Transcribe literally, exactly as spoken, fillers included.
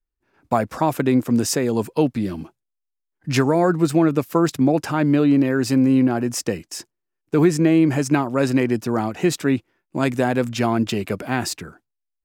by profiting from the sale of opium. Girard was one of the first multimillionaires in the United States, though his name has not resonated throughout history like that of John Jacob Astor.